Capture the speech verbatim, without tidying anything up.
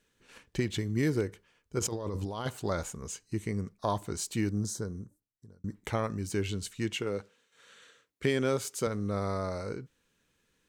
Teaching music, there's a lot of life lessons you can offer students and you know, current musicians, future pianists, and uh,